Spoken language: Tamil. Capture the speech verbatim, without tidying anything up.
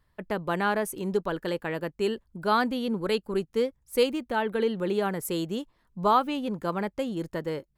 பனாரஸ் இந்து பல்கலைக்கழகத்தில் காந்தியின் உரை குறித்து செய்தித்தாள்களில் வெளியான செய்தி பாவேயின் கவனத்தை ஈர்த்தது.